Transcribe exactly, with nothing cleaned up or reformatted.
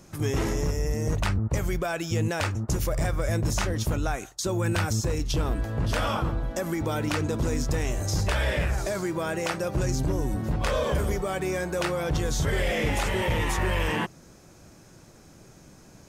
Everybody unite to forever end the search for light. So when I say jump, jump. Everybody in the place dance, dance. Everybody in the place move, move. Everybody in the world just scream, scream, scream.